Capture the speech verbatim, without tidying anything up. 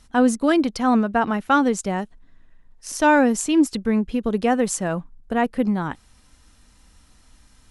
I was going to tell him about my father's death. Sorrow seems to bring people together so, but I could not.